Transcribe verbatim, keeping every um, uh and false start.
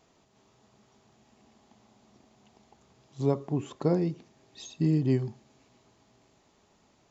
запускай серию